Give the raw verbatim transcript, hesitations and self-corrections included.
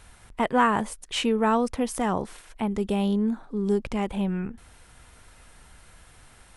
At last she roused herself and again looked at him.